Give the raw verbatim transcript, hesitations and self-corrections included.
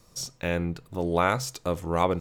and the last of Robin